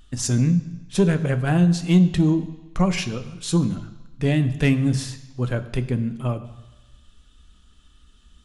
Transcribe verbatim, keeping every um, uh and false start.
Sun should have advanced into Prussia sooner, then things would have taken up